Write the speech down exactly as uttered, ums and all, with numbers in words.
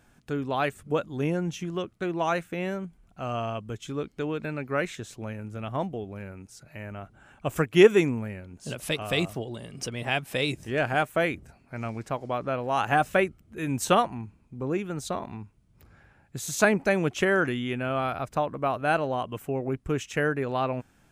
through life, what lens you look through life in, uh, but you look through it in a gracious lens and a humble lens and a, a forgiving lens. And a fa- uh, faithful lens. I mean, have faith. Yeah, have faith. And uh, we talk about that a lot. Have faith in something. Believe in something. It's the same thing with charity. You know, I, I've talked about that a lot before. We push charity a lot on